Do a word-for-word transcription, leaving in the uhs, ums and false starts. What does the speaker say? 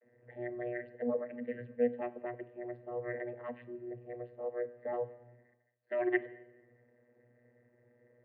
Pan layers. And what we're going to do is we're going to talk about the camera solver and the options in the camera solver itself. So in the next